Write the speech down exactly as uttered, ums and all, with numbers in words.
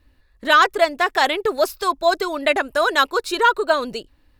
రాత్రంతా కరెంటు వస్తూ పోతూ ఉండటంతో నాకు చిరాకుగా ఉంది.